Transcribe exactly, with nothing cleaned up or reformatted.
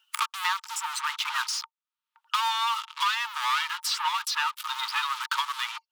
Good Mountains is reaching us. Oh, I am worried. It's lights out for the New Zealand economy.